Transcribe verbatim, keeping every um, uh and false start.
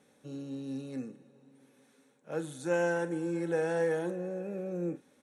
الزاني لا ينكح